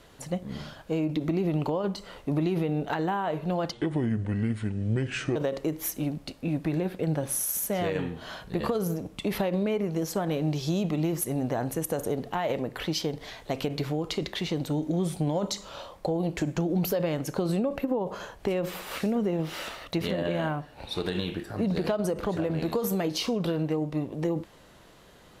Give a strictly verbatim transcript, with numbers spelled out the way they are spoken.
You believe in God, you believe in Allah, you know, whatever you believe in, make sure that it's you you believe in the same. same. Because yeah. if I marry this one and he believes in the ancestors and I am a Christian, like a devoted Christian who, who's not going to do umsebenzi, because you know people they've you know they've different yeah. yeah. So then it becomes it becomes a, a problem because my children they will be they will